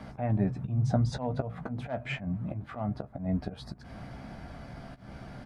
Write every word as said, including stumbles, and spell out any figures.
suspended in some sort of contraption in front of an interested